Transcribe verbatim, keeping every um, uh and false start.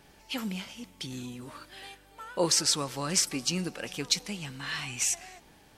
Eu me arrepio. Ouço sua voz pedindo para que eu te tenha mais.